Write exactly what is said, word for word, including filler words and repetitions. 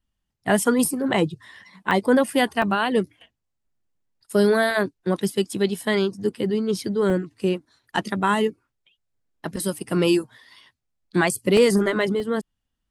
Elas são no ensino médio. Aí quando eu fui a trabalho, foi uma, uma perspectiva diferente do que do início do ano, porque a trabalho a pessoa fica meio mais presa, né? Mas mesmo